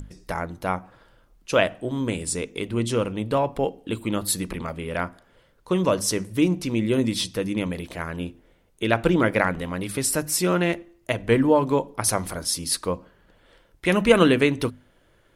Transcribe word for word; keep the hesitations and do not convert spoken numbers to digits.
settanta, cioè un mese e due giorni dopo l'equinozio di primavera. Coinvolse venti milioni di cittadini americani e la prima grande manifestazione ebbe luogo a San Francisco. Piano piano l'evento